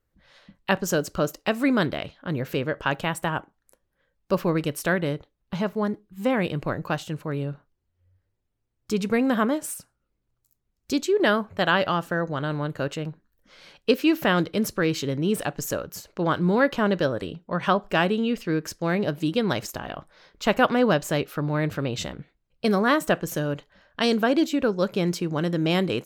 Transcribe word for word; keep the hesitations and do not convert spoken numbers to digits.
Episodes post every Monday on your favorite podcast app. Before we get started, I have one very important question for you. Did you bring the hummus? Did you know that I offer one-on-one coaching? If you found inspiration in these episodes, but want more accountability or help guiding you through exploring a vegan lifestyle, check out my website for more information. In the last episode, I invited you to look into one of the mandates